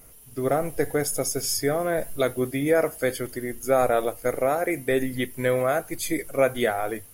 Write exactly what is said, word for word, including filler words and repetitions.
Durante questa sessione la Goodyear fece utilizzare alla Ferrari degli pneumatici radiali.